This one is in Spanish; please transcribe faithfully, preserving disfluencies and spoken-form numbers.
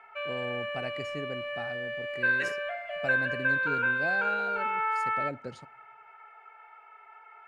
¿O para qué sirve el pago? Porque Es para el mantenimiento del lugar se paga el personal.